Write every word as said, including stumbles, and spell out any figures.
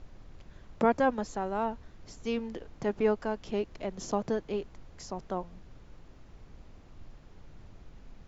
Prata Masala Steamed Tapioca Cake and Salted Egg Sotong